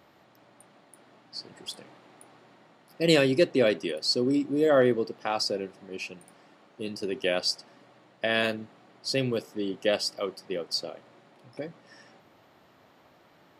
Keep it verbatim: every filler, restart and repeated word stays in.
It's interesting. Anyhow, you get the idea. So we, we are able to pass that information into the guest, and same with the guest out to the outside. Okay.